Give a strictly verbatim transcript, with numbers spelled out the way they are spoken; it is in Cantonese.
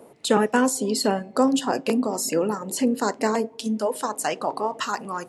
在巴士上，剛才經過小欖青發街，見到發仔哥哥拍外景